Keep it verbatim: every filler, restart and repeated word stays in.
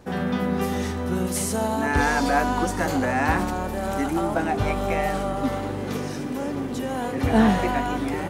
Nah, bagus kan, Mbak? Jadi Mbak nggak nyeker. Jadi nggak sakit kakinya.